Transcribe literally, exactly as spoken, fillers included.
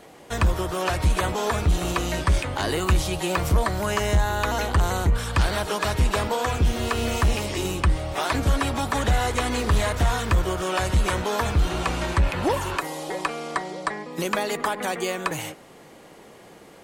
Nimelipata jembe